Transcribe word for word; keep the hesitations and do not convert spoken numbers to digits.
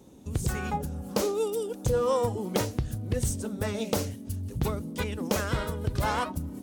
See, who told me, Mister Man, they're working around the clock?